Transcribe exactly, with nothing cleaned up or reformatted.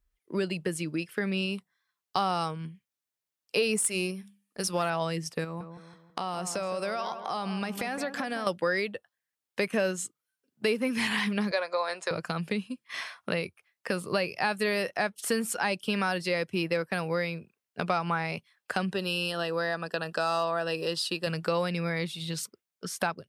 really busy week for me. Um, A C is what I always do. Uh, so they're all, um, my fans are kind of worried because they think that I'm not gonna go into a company, like, cause like after, after since I came out of J Y P, they were kind of worrying about my company, like where am I gonna go, or like is she gonna go anywhere? Is she just stop